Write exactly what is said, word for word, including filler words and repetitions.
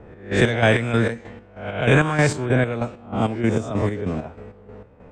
ചില കാര്യങ്ങളുടെ കഠിനമായ സൂചനകൾ നമുക്ക് വീട്ടിൽ സംഭവിക്കുന്നുണ്ട്.